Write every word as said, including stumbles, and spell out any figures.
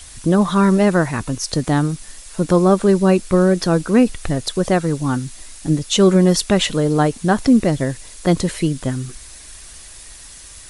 No harm ever happens to them, for the lovely white birds are great pets with everyone, and the children especially like nothing better than to feed them.